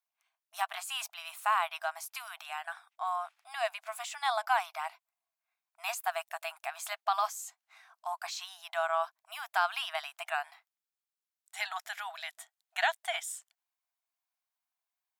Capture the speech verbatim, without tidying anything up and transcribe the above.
Vi har precis blivit färdiga med studierna och nu är vi professionella guider. Nästa vecka tänker vi släppa loss, åka skidor och njuta av livet lite grann. Det låter roligt. Grattis!